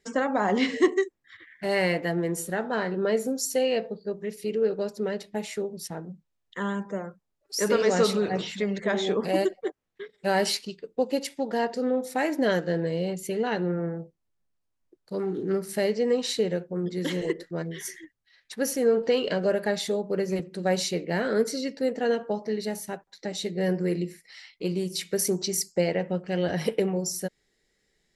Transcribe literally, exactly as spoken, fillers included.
trabalho. É, dá menos trabalho, mas não sei, é porque eu prefiro, eu gosto mais de cachorro, sabe? Não Ah, tá. Eu sei, também eu sou acho que do time de cachorro, cachorro. é, eu acho que, porque, tipo, o gato não faz nada, né? Sei lá, não, como, não fede nem cheira, como diz o outro, mas, tipo assim, não tem, agora cachorro, por exemplo, tu vai chegar, antes de tu entrar na porta, ele já sabe que tu tá chegando, ele, ele, tipo assim, te espera com aquela emoção.